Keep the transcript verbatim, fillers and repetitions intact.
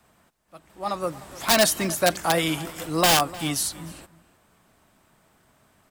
But one of the finest things that I love is